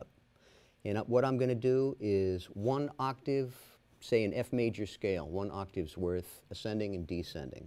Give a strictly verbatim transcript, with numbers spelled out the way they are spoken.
And what I'm going to do is one octave, say an F major scale, one octave's worth, ascending and descending.